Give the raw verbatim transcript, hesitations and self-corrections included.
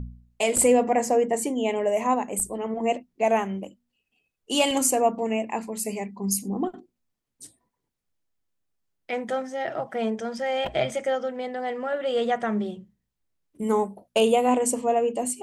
Él se iba para su habitación y ella no lo dejaba. Es una mujer grande. Y él no se va a poner a forcejear con su mamá. Entonces, ok, entonces él se quedó durmiendo en el mueble y ella también. No, ella agarró y se fue a la habitación